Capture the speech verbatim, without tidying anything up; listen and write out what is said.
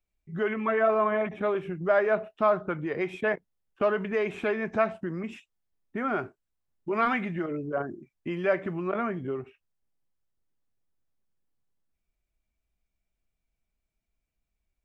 Gölü mayalamaya çalışmış veya ya tutarsa diye eşe, sonra bir de eşeğine ters binmiş. Değil mi? Buna mı gidiyoruz yani? İlla ki bunlara mı gidiyoruz?